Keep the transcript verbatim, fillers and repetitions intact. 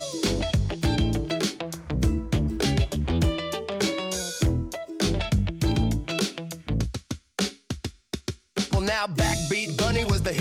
Now backbeat bunny was the